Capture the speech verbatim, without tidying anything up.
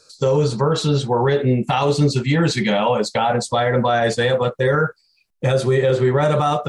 those verses were written thousands of years ago as God inspired them by Isaiah, but they're, as we as we read about